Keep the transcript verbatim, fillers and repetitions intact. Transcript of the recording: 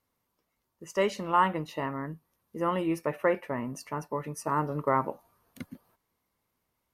The station Langenschemmern is only used by freight trains transporting sand and gravel.